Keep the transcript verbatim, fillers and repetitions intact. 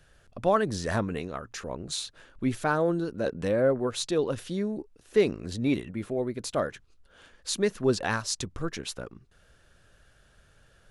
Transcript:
Upon examining our trunks, we found that there were still a few things needed before we could start. Smith was asked to purchase them.